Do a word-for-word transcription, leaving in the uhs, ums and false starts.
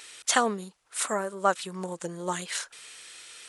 Tell me, for I love you more than life.